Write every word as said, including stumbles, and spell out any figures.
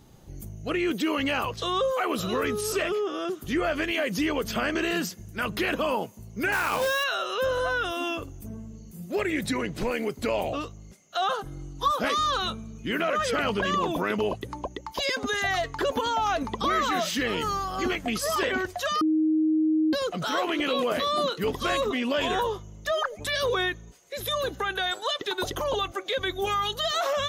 What are you doing out? I was worried sick. Do you have any idea what time it is? Now get home! Now! What are you doing playing with dolls? Hey! You're not a child anymore, Bramble! Give it! Come on! Where's your shame? You make me sick! I'm throwing it away! You'll thank me later! Don't do it! He's the only friend I have left in this cruel, unforgiving world!